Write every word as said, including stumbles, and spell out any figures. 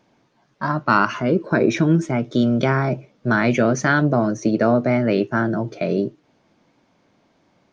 亞爸喺葵涌石建街買左三磅士多啤梨返屋企